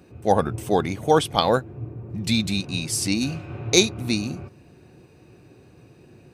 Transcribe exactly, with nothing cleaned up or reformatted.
four hundred forty horsepower, D D E C, eight V,